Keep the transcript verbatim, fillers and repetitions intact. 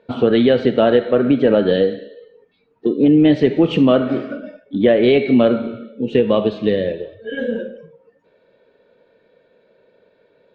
सुरैया सितारे पर भी चला जाए तो इनमें से कुछ मर्द या एक मर्द उसे वापस ले आएगा।